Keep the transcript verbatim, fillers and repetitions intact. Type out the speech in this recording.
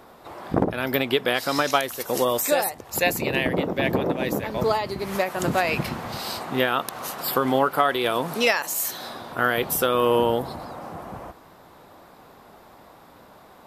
And I'm going to get back on my bicycle. Well, Ceci and I are getting back on the bicycle. I'm glad you're getting back on the bike. Yeah, it's for more cardio. Yes. All right, so